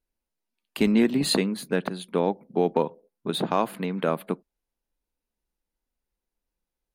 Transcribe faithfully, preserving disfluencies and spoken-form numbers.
Keneally sings that his dog Bobber was half named after